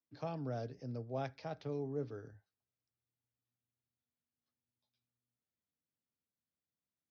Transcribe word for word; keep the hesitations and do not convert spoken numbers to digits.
comrade in the Waikato River.